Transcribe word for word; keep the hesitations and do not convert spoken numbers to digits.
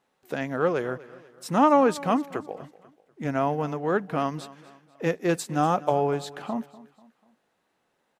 thing earlier, it's not always comfortable. You know, when the word comes, it, it's not always comfortable.